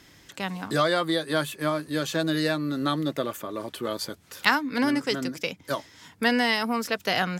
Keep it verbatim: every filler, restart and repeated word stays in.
Jag. Ja, jag, vet, jag, jag, jag känner igen namnet i alla fall och har, tror jag sett. Ja, men hon men, är skitduktig. Men, ja. men eh, hon släppte en